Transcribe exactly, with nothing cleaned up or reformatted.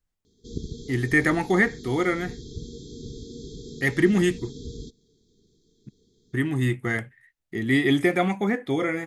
Ele tem até uma corretora, né? É Primo Rico. Primo Rico, é. Ele, ele tem até uma corretora, né?